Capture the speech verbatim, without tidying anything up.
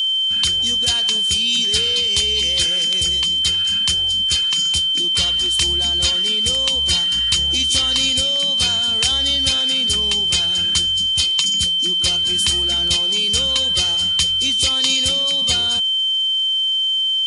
You got to feel it. Your cup is full and running over. It's running over, running, running over. Your cup is full and running over. It's running over.